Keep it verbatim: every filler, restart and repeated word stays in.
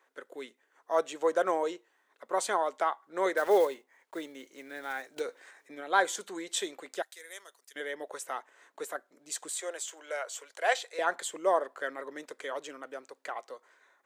per cui oggi voi da noi, la prossima volta noi da voi, quindi in una, in una live su Twitch in cui chiacchiereremo e continueremo questa, questa discussione sul, sul trash e anche sull'horror, che è un argomento che oggi non abbiamo toccato.